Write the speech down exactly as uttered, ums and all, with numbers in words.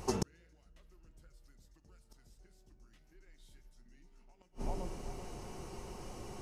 Other intestines, the rest is history. It ain't shit to me. All I'm